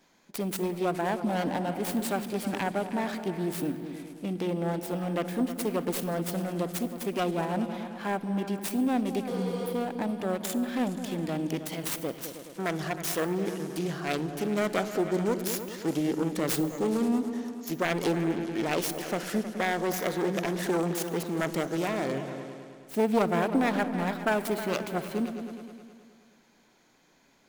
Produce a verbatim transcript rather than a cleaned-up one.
sind Sylvia Wagner in einer wissenschaftlichen Arbeit nachgewiesen. In den neunzehnhundertfünfziger bis neunzehnhundertsiebziger Jahren haben Mediziner Medikamente an deutschen Heimkindern getestet. Man hat schon die Heimkinder dafür benutzt, für die Untersuchungen. Sie waren eben leicht verfügbares, also in Anführungsstrichen Material. Sylvia Wagner hat Nachweise für etwa fünf